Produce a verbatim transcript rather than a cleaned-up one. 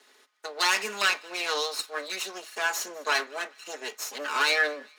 The wagon-like wheels were usually fastened by wood pivots and iron